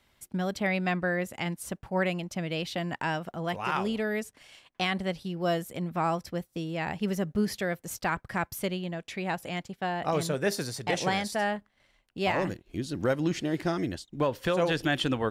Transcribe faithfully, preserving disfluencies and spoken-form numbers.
military members and supporting intimidation of elected wow. leaders, and that he was involved with the, uh, he was a booster of the Stop Cop City, you know, Treehouse Antifa. Oh, so this is a seditionist. Atlanta. Yeah. Oh, he was a revolutionary communist. Well, Phil so, just mentioned the word